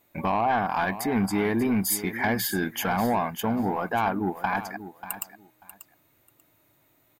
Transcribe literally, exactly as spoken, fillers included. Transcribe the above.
宝岸而间接令其开始转往中国大陆发展。